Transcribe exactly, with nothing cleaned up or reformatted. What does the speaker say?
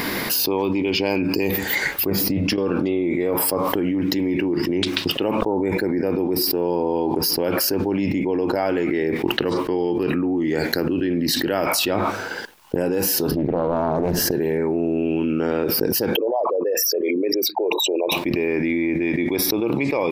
di recente, questi giorni che ho fatto gli ultimi turni, purtroppo mi è capitato questo, questo ex politico locale che purtroppo per lui è caduto in disgrazia e adesso si trova ad essere un si è trovato ad essere il mese scorso un ospite di, di, di questo dormitorio.